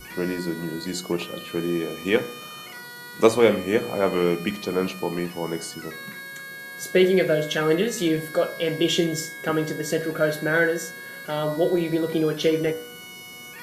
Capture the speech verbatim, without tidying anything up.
Really, the new this coach actually uh, here. That's why I'm here. I have a big challenge for me for next season. Speaking of those challenges, you've got ambitions coming to the Central Coast Mariners. Um, what will you be looking to achieve next?